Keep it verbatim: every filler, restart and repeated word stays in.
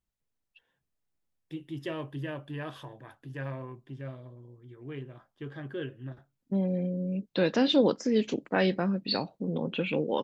比比较比较比较好吧，比较比较有味道，就看个人了。嗯，对，但是我自己煮饭一般会比较糊弄，就是我